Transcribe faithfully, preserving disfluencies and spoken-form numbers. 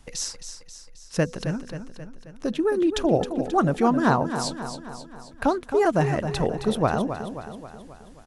said the duck, that you only talk with one of your mouths. Can't the other head talk as well?